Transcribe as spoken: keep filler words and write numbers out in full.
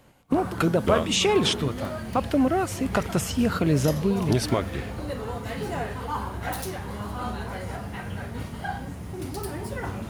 Ну, когда да. пообещали что-то, а потом раз, и как-то съехали, забыли. Не смогли.